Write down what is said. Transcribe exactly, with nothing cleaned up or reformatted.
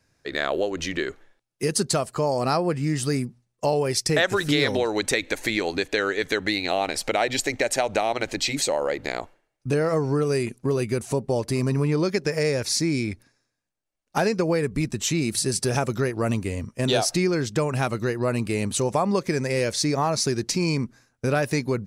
right now, what would you do? It's a tough call, and I would usually always take every the field. Gambler would take the field if they're if they're being honest. But I just think that's how dominant the Chiefs are right now. They're a really, really good football team. And when you look at the A F C, I think the way to beat the Chiefs is to have a great running game. And yeah. the Steelers don't have a great running game. So if I'm looking in the A F C, honestly, the team that I think would